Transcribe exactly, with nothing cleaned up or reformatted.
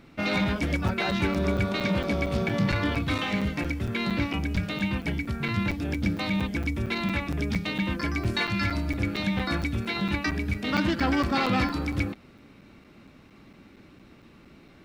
Nazi kawo kalaba